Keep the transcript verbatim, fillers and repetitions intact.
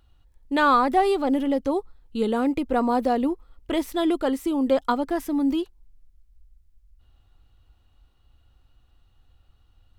నా ఆదాయ వనరులతో ఎలాంటి ప్రమాదాలు, ప్రశ్నలు కలిసి ఉండే అవకాశముంది?